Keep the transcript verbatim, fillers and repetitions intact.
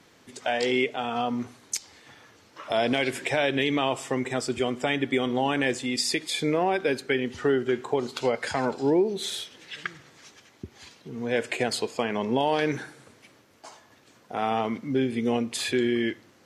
A, um, a notification, an email from Councillor John Thane to be online as Year six tonight. That's been approved in accordance to our current rules. And we have Councillor Thane online. Um, moving on to